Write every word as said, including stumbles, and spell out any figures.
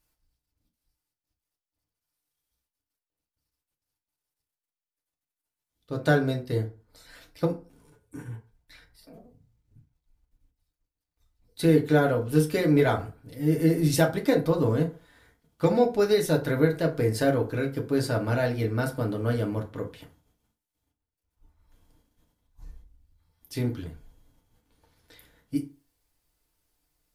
Totalmente. Son- Sí, claro, pues es que mira, eh, eh, y se aplica en todo, ¿eh? ¿Cómo puedes atreverte a pensar o creer que puedes amar a alguien más cuando no hay amor propio? Simple. Y